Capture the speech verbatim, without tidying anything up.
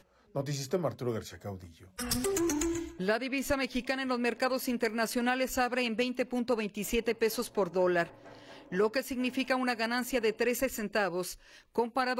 Notisistema, Arturo García Caudillo. La divisa mexicana en los mercados internacionales abre en veinte punto veintisiete pesos por dólar, lo que significa una ganancia de trece centavos comparado